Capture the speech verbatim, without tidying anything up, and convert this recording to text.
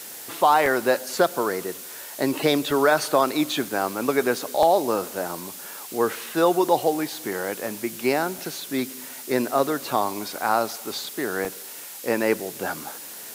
fire that separated and came to rest on each of them. And look at this, all of them were filled with the Holy Spirit and began to speak in other tongues as the Spirit enabled them.